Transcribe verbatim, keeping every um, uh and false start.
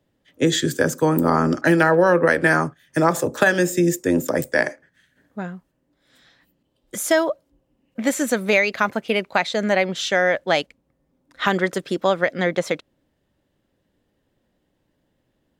issues that's going on in our world right now, and also clemencies, things like that. Wow. So this is a very complicated question that I'm sure like hundreds of people have written their dissertation.